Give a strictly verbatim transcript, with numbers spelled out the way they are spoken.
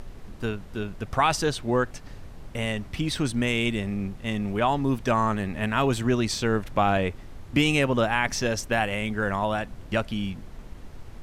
the, the, the process worked, and peace was made, and, and we all moved on, and, and I was really served by being able to access that anger and all that yucky